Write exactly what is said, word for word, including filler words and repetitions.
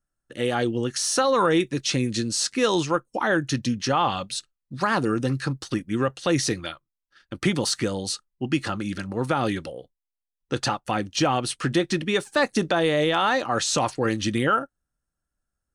A I will accelerate the change in skills required to do jobs rather than completely replacing them, and people's skills will become even more valuable. The top five jobs predicted to be affected by A I are software engineer,